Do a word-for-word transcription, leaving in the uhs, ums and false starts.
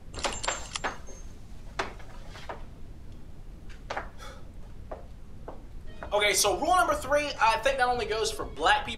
Okay, so rule number three, I think that only goes for black people.